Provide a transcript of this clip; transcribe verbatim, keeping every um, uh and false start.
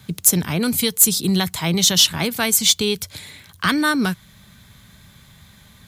siebzehnhunderteinundvierzig in lateinischer Schreibweise steht: Anna